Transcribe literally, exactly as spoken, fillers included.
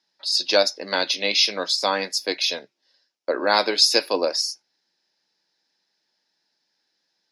to suggest imagination or science fiction, but rather syphilis.